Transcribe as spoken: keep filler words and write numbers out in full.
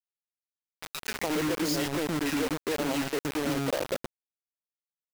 Quando il consiglio erano in